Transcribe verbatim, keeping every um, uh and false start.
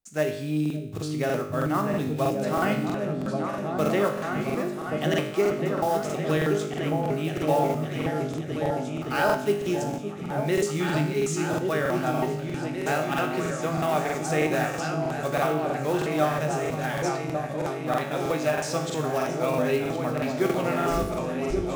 that he puts together are not only well-timed, but they are creative, and they get the ball to the players and they need the ball. I don't think he's misusing a single player on that offense. I don't, I don't, don't know if I can say that about most of the offensive backs. Right? I've always had some sort of like, oh, they, he's good one enough.